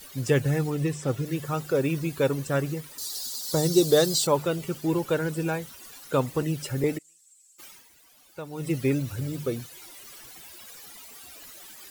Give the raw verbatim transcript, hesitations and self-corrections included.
जॾहिं मुंहिंजे सभिनी खां क़रीबी कर्मचारीअ पंहिंजे ॿियनि शौक़नि खे पूरो करण जे लाइ कंपनी छॾे ॾिनी त मुंहिंजी दिलि भॼी पई।